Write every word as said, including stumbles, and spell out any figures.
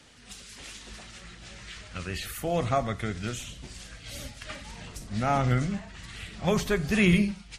Dat is voor Habakuk dus. Nahum. Hoofdstuk drie.